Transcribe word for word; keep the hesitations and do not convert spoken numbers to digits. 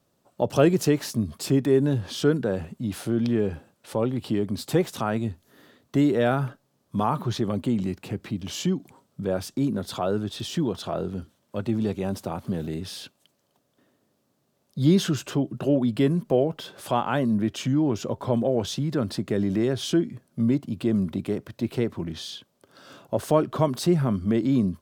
Og prædiketeksten til denne søndag ifølge Folkekirkens tekstrække, det er Markus evangeliet kapitel syv, vers enogtredive til syvogtredive, og det vil jeg gerne starte med at læse. Jesus tog, drog igen bort fra egnen ved Tyrus og kom over Sidon til Galilæas sø midt igennem Dekapolis. Og folk kom til ham med en,